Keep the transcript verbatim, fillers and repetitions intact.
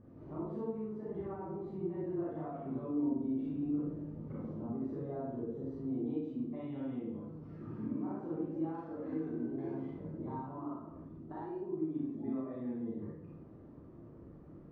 A usoudil jsem, že vás musím hned ze začátku zaujmout něčím, abych se vyjádřil přesně, něčím eňoním. A co víc, já to eňoním nenašel, já ho mám. Tady uvnitř mého eňoněně.